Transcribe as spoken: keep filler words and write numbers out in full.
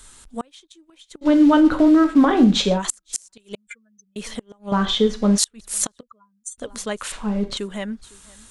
Why should you wish to win one corner of mine? She asked, stealing from underneath her long lashes one sweet subtle glance that was like fire to him.